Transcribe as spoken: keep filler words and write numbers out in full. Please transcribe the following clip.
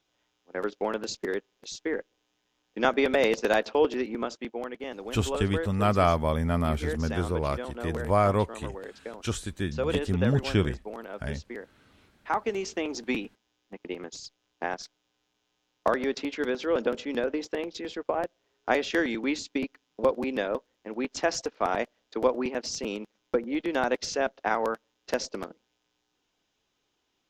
Whatever is born of the Spirit is spirit. Do not be amazed that I told you that you must be born again. The wind blows where it pleases. Čo ste vy tu nadávali na nás, že sme dezoláti, tie dva roky, čo ste tie deti mučili. How can these things be? Nicodemus asked. Are you a teacher of Israel, and don't you know these things? Jesus replied. I assure you, we speak what we know, and we testify to what we have seen, but you do not accept our testimony.